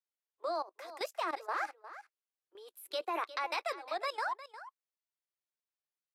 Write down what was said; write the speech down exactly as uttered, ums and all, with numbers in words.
もう隠してあるわ。見つけたらあなたのものよ。